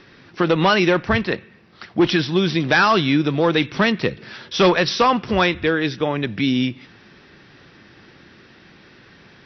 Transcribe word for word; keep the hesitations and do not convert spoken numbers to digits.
for the money they're printing, which is losing value the more they print it. So at some point there is going to be